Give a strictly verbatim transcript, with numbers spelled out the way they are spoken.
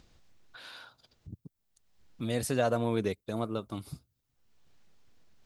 मेरे से ज्यादा मूवी देखते हो मतलब तुम।